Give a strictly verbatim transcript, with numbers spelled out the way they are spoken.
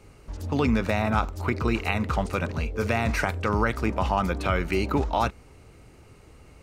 Pulling the van up quickly and confidently. The van tracked directly behind the tow vehicle. I